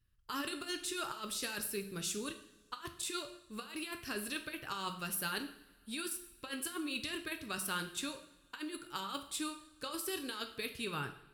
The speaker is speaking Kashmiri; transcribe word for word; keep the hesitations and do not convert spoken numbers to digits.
اہربل چھُ آبشار سۭتۍ مشہوٗر اتھ چھُ واریاہ تھزرٕ پٮ۪ٹھ آب وسان یُس پنٛژاہ میٹر پٮ۪ٹھ وسان چھُ امیُک آب چھُ کوثر ناگ پٮ۪ٹھ یِوان۔